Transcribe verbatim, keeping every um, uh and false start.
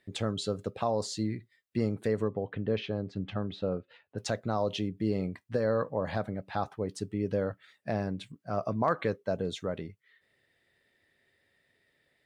in terms of the policy being favorable conditions, in terms of the technology being there or having a pathway to be there, and uh, a market that is ready.